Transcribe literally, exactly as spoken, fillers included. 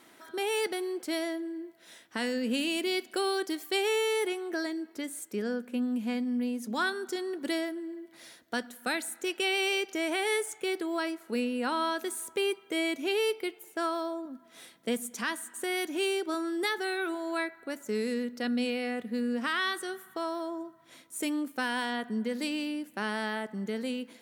Mabenton, how he did go to fair England to steal King Henry's wanton brinn. But first he gaed to his good wife wi' all the speed that he could thole. This task said he will never work without a mare who has a foal. Sing fadden dilly, fadden dilly,